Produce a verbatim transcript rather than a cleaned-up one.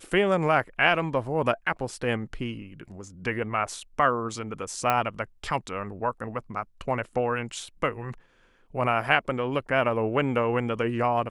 feeling like Adam before the apple stampede, and was digging my spurs into the side of the counter and working with my twenty-four inch spoon, when I happened to look out of the window into the yard